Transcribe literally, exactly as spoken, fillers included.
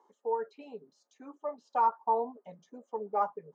four teams, two from Stockholm and two from Gothenburg.